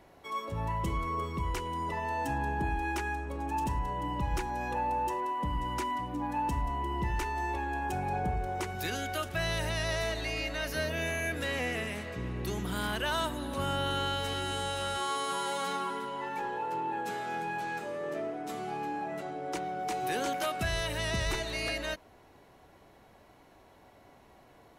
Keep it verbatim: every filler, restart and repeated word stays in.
दिल तो